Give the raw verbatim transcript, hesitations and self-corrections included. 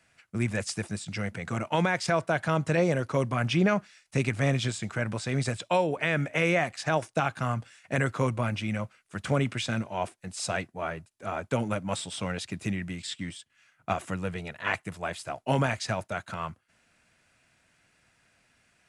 relieve that stiffness and joint pain. Go to omax health dot com today, enter code Bongino, take advantage of this incredible savings. That's O M A X health dot com, enter code Bongino for twenty percent off and site-wide. Uh, don't let muscle soreness continue to be an excuse uh, for living an active lifestyle. omax health dot com.